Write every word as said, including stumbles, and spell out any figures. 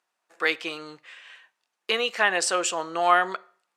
breaking any kind of social norm